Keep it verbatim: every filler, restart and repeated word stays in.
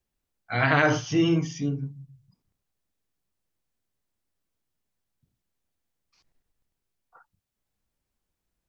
Ah, sim, sim.